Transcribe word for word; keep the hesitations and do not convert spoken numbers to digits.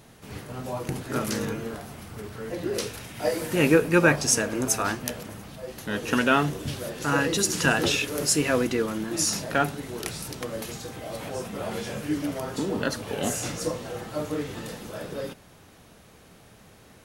Oh, man. Yeah, go, go back to seven, that's fine. Gonna trim it down? Uh, just a touch. We'll see how we do on this. Okay. Ooh, that's cool.